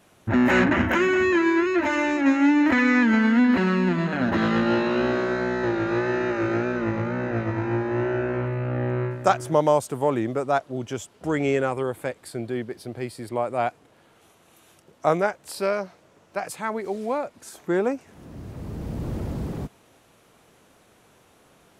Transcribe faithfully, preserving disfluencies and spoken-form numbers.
That's my master volume, but that will just bring in other effects and do bits and pieces like that. And that's, uh, that's how it all works, really.